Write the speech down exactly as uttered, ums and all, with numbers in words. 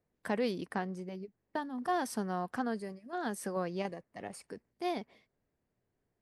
軽い感じで言ったのが、その彼女にはすごい嫌だったらしくって、